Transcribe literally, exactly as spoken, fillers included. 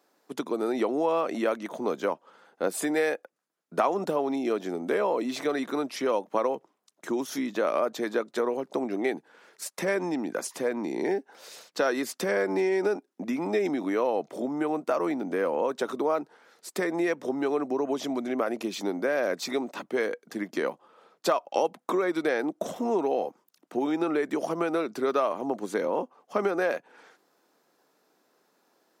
부터 꺼내는 영화 이야기 코너죠. 씬의 다운타운이 이어지는데요. 이 시간을 이끄는 주역 바로 교수이자 제작자로 활동 중인 스탠리입니다. 스탠리. 자, 이 스탠리는 닉네임이고요. 본명은 따로 있는데요. 자, 그동안 스탠리의 본명을 물어보신 분들이 많이 계시는데 지금 답해 드릴게요. 자, 업그레이드된 콩으로 보이는 라디오 화면을 들여다 한번 보세요. 화면에